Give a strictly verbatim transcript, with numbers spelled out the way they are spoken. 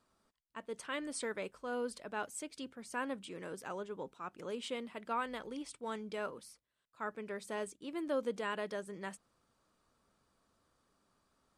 At the time the survey closed, about sixty percent of Juneau's eligible population had gotten at least one dose. Carpenter says even though the data doesn't necessarily